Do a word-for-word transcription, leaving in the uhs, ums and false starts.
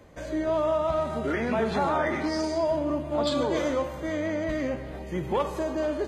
Lindo demais. Continua. Se você